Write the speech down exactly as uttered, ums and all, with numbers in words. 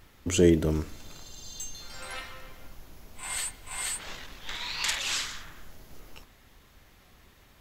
Dobrze idą.